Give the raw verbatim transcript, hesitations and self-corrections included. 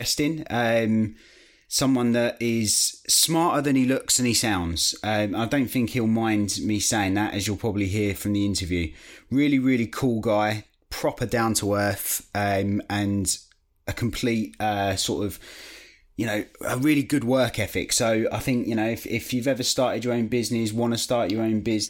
interesting. Um, someone that is smarter than he looks and he sounds. Um, I don't think he'll mind me saying that, as you'll probably hear from the interview. Really, really cool guy, proper down to earth, um, and a complete uh, sort of, you know, a really good work ethic. So I think, you know, if, if you've ever started your own business, want to start your own business,